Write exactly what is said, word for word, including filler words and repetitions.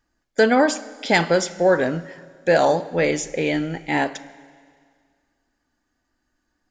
The North Campus Borden Bell weighs in at